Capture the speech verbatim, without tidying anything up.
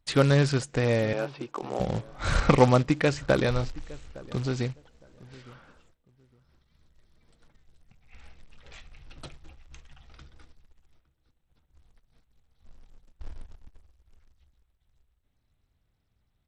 canciones, este, así como románticas italianas. Entonces sí.